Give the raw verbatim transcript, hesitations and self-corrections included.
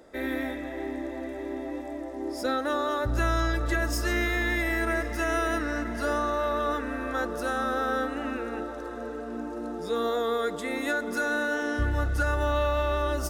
صلاة كثيرة تامة زاكية متواصلة